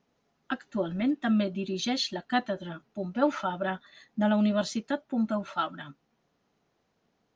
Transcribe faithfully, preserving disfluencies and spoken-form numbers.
Actualment també dirigeix la Càtedra Pompeu Fabra de la Universitat Pompeu Fabra.